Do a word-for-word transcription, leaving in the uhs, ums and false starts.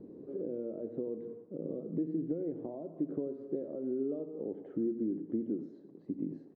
uh, I thought uh, this is very hard because there are a lot of tribute Beatles C Ds.